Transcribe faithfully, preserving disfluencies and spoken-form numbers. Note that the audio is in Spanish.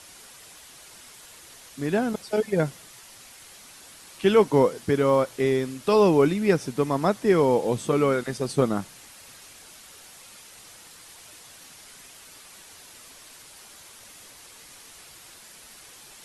Mirá, no sabía. Qué loco, pero ¿en todo Bolivia se toma mate o, o solo en esa zona?